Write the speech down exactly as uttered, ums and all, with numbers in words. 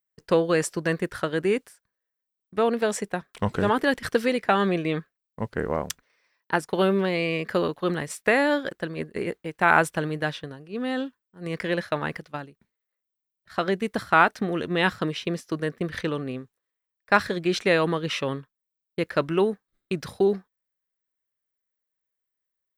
בתור סטודנטית חרדית באוניברסיטה. אוקיי. ואמרתי לה, תכתבי לי כמה מילים. אוקיי, וואו. אז קוראים, קוראים לה אסתר, תלמיד, הייתה אז תלמידה שנה ג', אני אקריא לך מה היא כתבה לי. חרדית אחת מול מאה וחמישים סטודנטים חילונים. כך הרגיש לי היום הראשון. יקבלו, ידחו,